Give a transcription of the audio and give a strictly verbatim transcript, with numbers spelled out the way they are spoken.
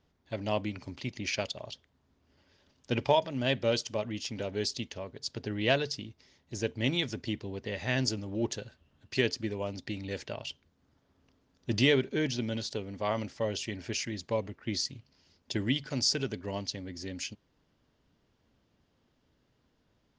have now been completely shut out. The department may boast about reaching diversity targets, but the reality is that many of the people with their hands in the water appear to be the ones being left out. The D A would urge the Minister of Environment, Forestry and Fisheries, Barbara Creecy, to reconsider the granting of exemption